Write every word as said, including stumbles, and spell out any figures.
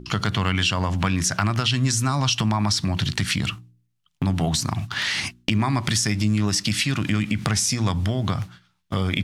которая лежала в больнице, она даже не знала, что мама смотрит эфир. Но Бог знал. И мама присоединилась к эфиру и, и просила Бога, э, и